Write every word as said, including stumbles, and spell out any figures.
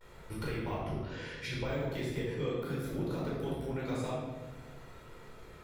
trei patru și după aia o chestie, câți vodka te pot pune ca să am